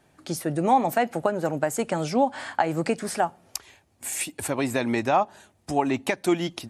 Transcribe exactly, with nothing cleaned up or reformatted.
qui se demandent en fait pourquoi nous allons passer quinze jours à évoquer tout cela. Fabrice d'Almeida, pour les catholiques